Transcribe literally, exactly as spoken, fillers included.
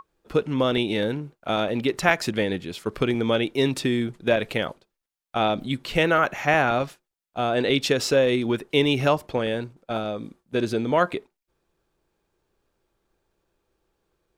putting money in uh, and get tax advantages for putting the money into that account. Um, you cannot have uh, an H S A with any health plan um, that is in the market.